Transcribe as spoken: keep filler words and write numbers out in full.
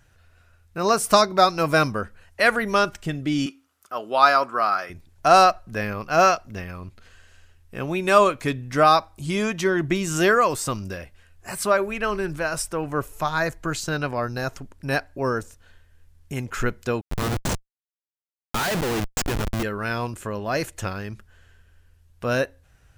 Now let's talk about November. Every month can be a wild ride. Up, down, up, down. And we know it could drop huge or be zero someday. That's why we don't invest over five percent of our net, net worth in cryptocurrency. I believe it's going to be around for a lifetime. But